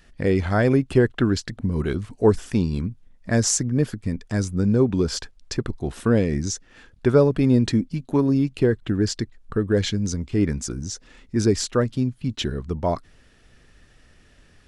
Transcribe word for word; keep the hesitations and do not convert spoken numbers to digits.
a highly characteristic motive or theme, as significant as the noblest typical phrase, developing into equally characteristic progressions and cadences, is a striking feature of the Bach.